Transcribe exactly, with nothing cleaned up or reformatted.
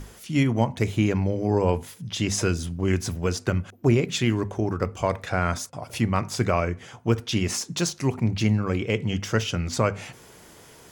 If you want to hear more of Jess's words of wisdom, we actually recorded a podcast a few months ago with Jess, just looking generally at nutrition. So